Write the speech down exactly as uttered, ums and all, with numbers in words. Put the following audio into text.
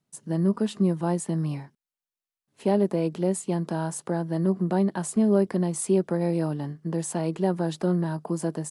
dhe nuk është një vajzë e mirë. Fjalët e Egles janë të aspra dhe nuk mbajnë asnjë lloj kënaqësie për Eriolën, ndërsa Egla vazhdon me akuzat e